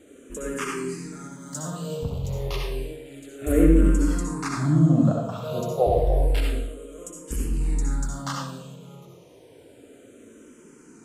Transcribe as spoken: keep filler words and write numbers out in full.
Enggak, aku